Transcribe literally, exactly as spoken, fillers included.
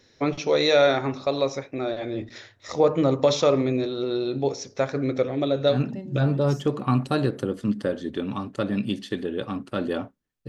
كمان شوية هنخلص احنا يعني اخواتنا البشر من البؤس بتاع خدمة العملاء ده. Ben ben daha çok Antalya tarafını tercih ediyorum. Antalya'nın ilçeleri, Antalya.